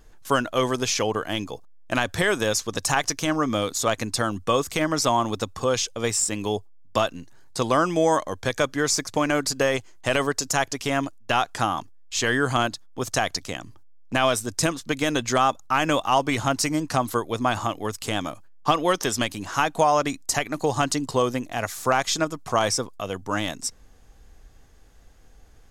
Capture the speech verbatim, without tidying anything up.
for an over-the-shoulder angle. And I pair this with a Tactacam remote so I can turn both cameras on with the push of a single button. To learn more or pick up your six point oh today, head over to Tactacam dot com. Share your hunt with Tactacam. Now, as the temps begin to drop, I know I'll be hunting in comfort with my Huntworth camo. Huntworth is making high-quality, technical hunting clothing at a fraction of the price of other brands.